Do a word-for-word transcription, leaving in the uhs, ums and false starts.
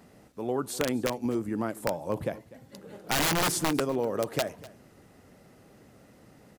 The Lord's saying, don't move, you might fall. Okay. I am listening to the Lord. Okay.